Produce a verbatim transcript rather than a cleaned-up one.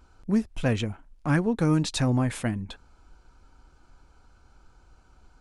With pleasure. I will go and tell my friend.